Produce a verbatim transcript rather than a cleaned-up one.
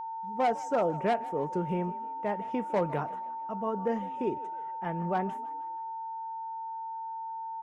was so dreadful to him that he forgot about the heat and went